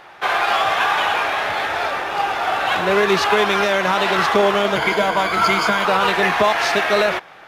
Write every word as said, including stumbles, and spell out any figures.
And they're really screaming there in Hannigan's corner, and McGregor back in Teesside to Hannigan, box, stick the left.